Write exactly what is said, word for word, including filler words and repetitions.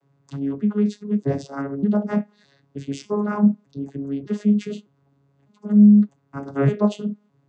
You'll be greeted with this arrow in the top. If you scroll down, you can read the features. And at the very bottom,